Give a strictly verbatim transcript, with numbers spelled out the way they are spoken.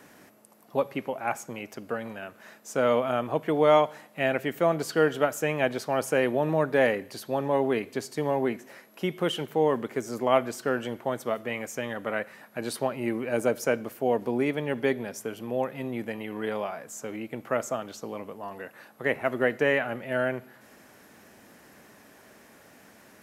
what people ask me to bring them. So um, hope you're well, and if you're feeling discouraged about singing, I just want to say one more day, just one more week, just two more weeks. Keep pushing forward, because there's a lot of discouraging points about being a singer, but I, I just want you, as I've said before, believe in your bigness. There's more in you than you realize, so you can press on just a little bit longer. Okay, have a great day. I'm Aaron.